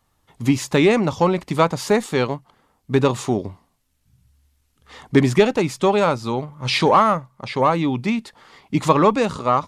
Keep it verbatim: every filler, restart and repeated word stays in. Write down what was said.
והסתיים נכון לכתיבת הספר בדארפור. במסגרת ההיסטוריה הזו, השואה, השואה היהודית, היא כבר לא בהכרח